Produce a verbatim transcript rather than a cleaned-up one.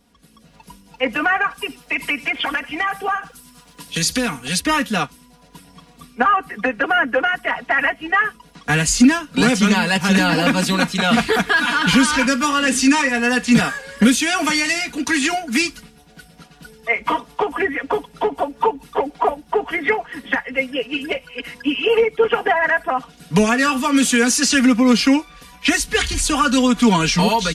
Et demain, alors, t'es, t'es, t'es sur Matina, toi? J'espère, j'espère être là. Non, demain, demain, t'es, t'es à Latina? À la Sina? Latina, ouais, bah, Latina, l'invasion Latina. Je serai d'abord à la Sina et à la Latina. Monsieur, on va y aller, conclusion, vite. Eh, con, conclusion, con, con, con, con, con, con, conclusion, il, il, il, il est toujours derrière la porte. Bon, allez, au revoir, monsieur, hein, c'est Chef le Polo Show. J'espère qu'il sera de retour un jour. Oh, bah...